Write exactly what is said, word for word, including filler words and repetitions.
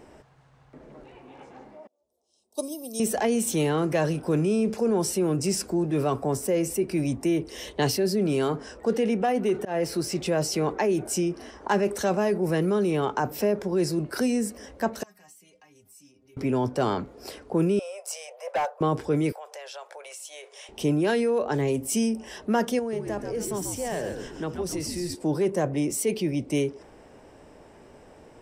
Premier ministre haïtien Gary Conille prononcé un discours devant Conseil sécurité Nations Unies côté les bails détails sur situation Haïti avec travail gouvernement liant a fait pour résoudre crise qu'a tracassé Haïti depuis longtemps. Conille dit débarquement premier contingent policier Kenya yo en Haïti marqué une étape essentielle dans le processus pour rétablir sécurité